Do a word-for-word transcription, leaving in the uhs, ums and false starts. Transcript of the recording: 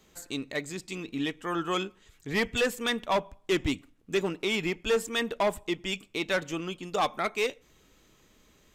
in existing electoral roll, replacement of epic। দেখুন এই replacement of epic এটার জন্যই কিন্তু আপনাকে